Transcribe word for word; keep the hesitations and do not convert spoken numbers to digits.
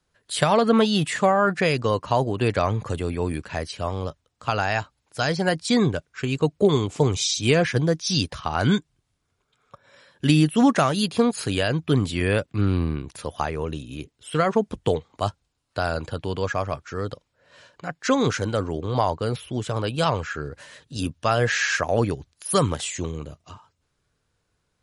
瞧了这么一圈，这个考古队长可就犹豫开枪了。看来啊，咱现在进的是一个供奉邪神的祭坛。李组长一听此言，顿觉嗯，此话有理。虽然说不懂吧，但他多多少少知道，那正神的容貌跟塑像的样式一般少有这么凶的啊。